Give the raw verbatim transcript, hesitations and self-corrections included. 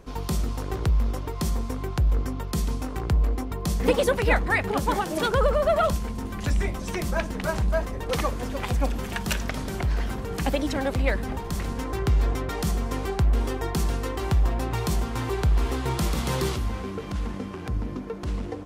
Vicky's over here. Hurry up. Come on, come on. Let's go, go, go, go, go, go. Justine, Justine, faster, faster, faster. Let's go, let's go, let's go. I think he turned over here.